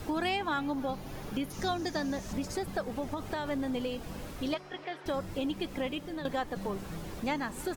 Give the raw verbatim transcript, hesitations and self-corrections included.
കുറേ വാങ്ങുമ്പോൾ ഡിസ്കൗണ്ട് തന്ന് വിശ്വസ്ത ഉപഭോക്താവെന്ന നിലയിൽ ഇലക്ട്രിക്കൽ സ്റ്റോർ എനിക്ക് ക്രെഡിറ്റ് നൽകാത്തപ്പോൾ ഞാൻ അസ്വസ്ഥ